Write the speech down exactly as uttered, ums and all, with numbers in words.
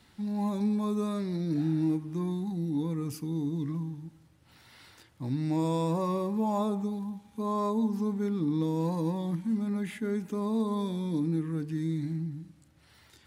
محمدا عبده ورسوله أما بعد فأعوذ بالله من الشيطان الرجيم